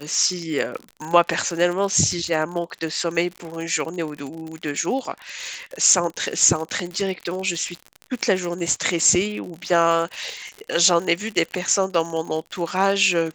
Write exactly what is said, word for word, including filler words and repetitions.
Si, heu, moi personnellement, si j'ai un manque de sommeil pour une journée ou deux ou deux jours, ça entraî ça entraîne directement je suis toute la journée stressée ou bien j'en ai vu des personnes dans mon entourage, heu,